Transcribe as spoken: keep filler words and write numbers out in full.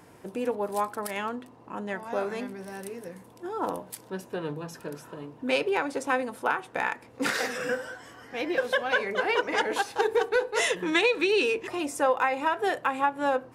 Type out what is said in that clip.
The beetle would walk around on their oh, clothing. I don't remember that either. Oh. Must have been a West Coast thing. Maybe I was just having a flashback. Maybe it was one of your nightmares. Maybe. Okay, so I have the I have the